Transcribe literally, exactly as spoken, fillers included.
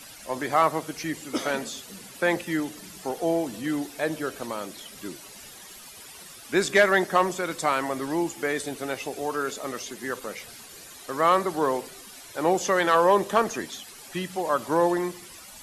On behalf of the Chiefs of Defense, thank you for all you and your commands do. This gathering comes at a time when the rules-based international order is under severe pressure. Around the world, and also in our own countries, people are growing